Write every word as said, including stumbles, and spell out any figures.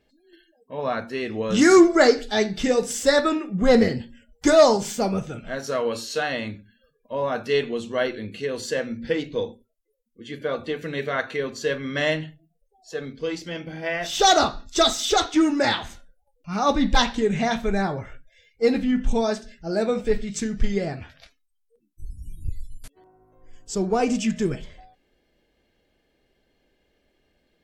All I did was... You raped and killed seven women. Girls, some of them. As I was saying, all I did was rape and kill seven people. Would you feel differently if I killed seven men? Seven policemen, perhaps? Shut up! Just shut your mouth! I'll be back in half an hour. Interview paused eleven fifty-two p.m. So why did you do it?